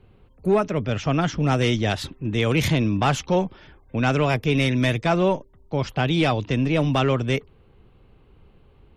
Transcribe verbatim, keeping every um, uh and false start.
Cuatro personas, una de ellas de origen vasco, una droga que en el mercado costaría o tendría un valor de